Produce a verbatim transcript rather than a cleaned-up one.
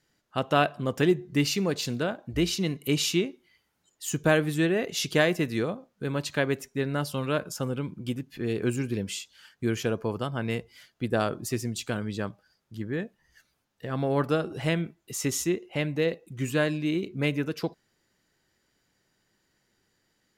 Hatta Natalie Deşi maçında Deşi'nin eşi süpervizöre şikayet ediyor ve maçı kaybettiklerinden sonra sanırım gidip e, özür dilemiş Yuri Sharapov'dan. Hani bir daha sesimi çıkarmayacağım gibi. E, ama orada hem sesi hem de güzelliği medyada çok